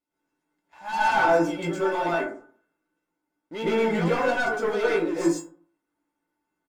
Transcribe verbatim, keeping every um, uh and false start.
has eternal life. Meaning you don't have to wait as